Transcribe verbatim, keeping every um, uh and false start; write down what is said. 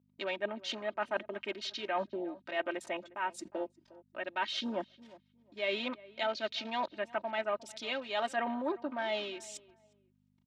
Eu ainda não tinha passado por aquele estirão que o pré-adolescente passa, então eu era baixinha. E aí elas já tinham, já estavam mais altas que eu e elas eram muito mais